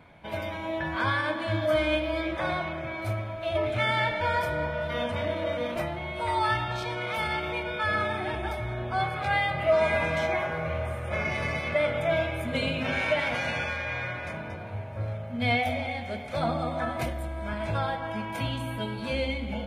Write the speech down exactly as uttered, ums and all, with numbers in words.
I've been waiting up in heaven, watching every mile of railroad tracks that takes me back. Never thought my heart could be so yearning